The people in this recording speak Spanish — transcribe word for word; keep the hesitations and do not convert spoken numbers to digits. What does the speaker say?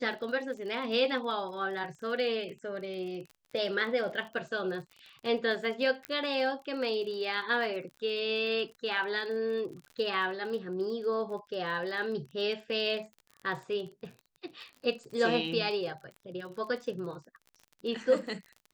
escuchar conversaciones ajenas o, o hablar sobre, sobre temas de otras personas. Entonces yo creo que me iría a ver qué, qué hablan, qué hablan mis amigos o qué hablan mis jefes, así. Ex- Los Sí. espiaría, pues, sería un poco chismosa. ¿Y tú?